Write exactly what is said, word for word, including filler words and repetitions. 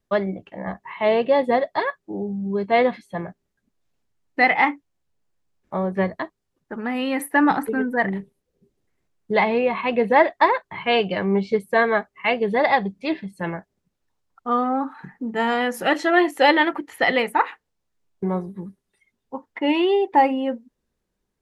اقول لك انا حاجه زرقاء وطايره في السماء. زرقاء. اه زرقاء. طب ما هي السما اصلا زرقاء. لا هي حاجه زرقاء، حاجه مش السماء، حاجه زرقاء بتطير في السماء. اه، ده سؤال شبه السؤال اللي انا كنت سألاه، صح؟ مظبوط. اوكي طيب.